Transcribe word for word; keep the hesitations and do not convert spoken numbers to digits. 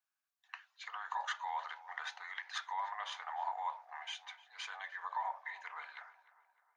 Seal oli kaks kaadrit, millest ta jõlitas kaamerasse enne mahavaatamist ja see nägi väga veider välja.